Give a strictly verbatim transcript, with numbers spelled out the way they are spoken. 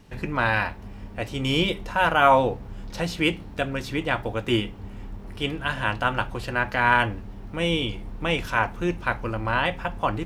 ขึ้นมาแต่ทีนี้ถ้าเราใช้ชีวิตดำเนินชีวิตอย่างปกติกินอาหารตามหลักโภชนาการไม่ไม่ขาดพืชผักผลไม้พักผ่อนที่